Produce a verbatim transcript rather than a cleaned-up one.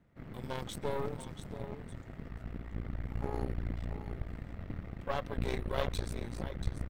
amongst those who propagate righteousness